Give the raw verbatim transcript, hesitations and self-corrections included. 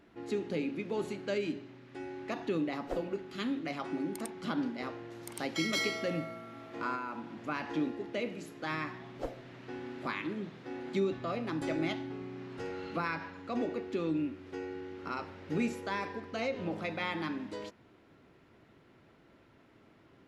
siêu thị Vivo City, các trường Đại học Tôn Đức Thắng, Đại học Nguyễn Tất Thành, Đại học Tài chính Marketing à, và trường quốc tế Vista khoảng chưa tới năm trăm mét. Và có một cái trường à, Vista quốc tế một hai ba nằm